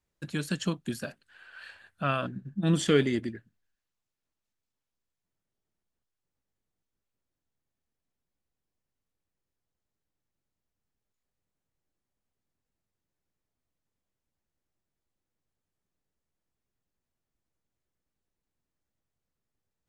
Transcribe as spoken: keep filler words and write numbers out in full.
Diyorsa çok güzel. Aa, onu söyleyebilirim.